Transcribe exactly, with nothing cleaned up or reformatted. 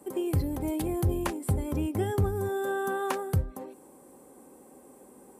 హృదయమే సరిగమా